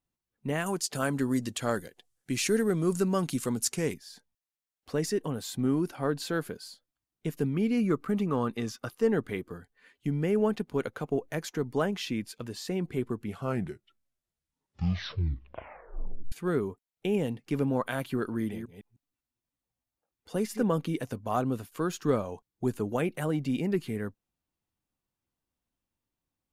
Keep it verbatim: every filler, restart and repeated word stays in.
Now it's time to read the target. Be sure to remove the monkey from its case. Place it on a smooth, hard surface. If the media you're printing on is a thinner paper, you may want to put a couple extra blank sheets of the same paper behind it through and give a more accurate reading. Place the monkey at the bottom of the first row with the white L E D indicator